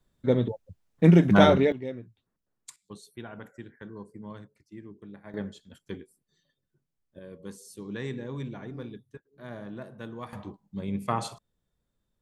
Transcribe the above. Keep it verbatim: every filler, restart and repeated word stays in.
جامد والله. انريك بتاع ماله. الريال جامد. بص، في لعيبه كتير حلوه وفي مواهب كتير وكل حاجه، مش هنختلف. آه، بس قليل قوي اللعيبه اللي بتبقى لا ده لوحده ما ينفعش